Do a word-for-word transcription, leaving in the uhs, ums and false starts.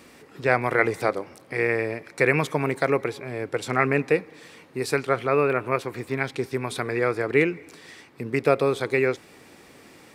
ya hemos realizado. Eh, queremos comunicarlo eh, personalmente y es el traslado de las nuevas oficinas que hicimos a mediados de abril. Invito a todos aquellos